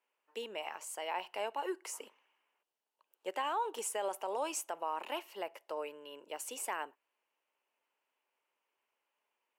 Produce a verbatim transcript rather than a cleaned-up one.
pimeässä ja ehkä jopa yksin. Ja tämä onkin sellaista loistavaa reflektoinnin ja sisään